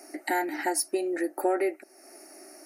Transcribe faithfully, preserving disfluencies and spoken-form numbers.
and has been recorded